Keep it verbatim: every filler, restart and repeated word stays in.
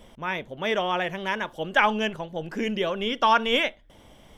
ไม่ผมไม่รออะไรทั้งนั้นอ่ะผมจะเอาเงินของผมคืนเดี๋ยวนี้ตอนนี้